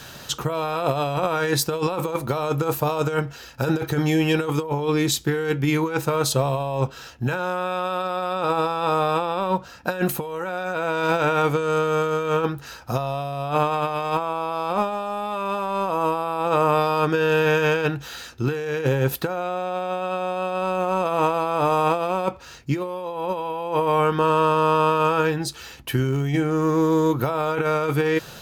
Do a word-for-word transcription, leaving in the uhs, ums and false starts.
Christ, the love of God the Father, and the communion of the Holy Spirit be with us all, now and forever. Amen. Lift up your minds to you, God of ages.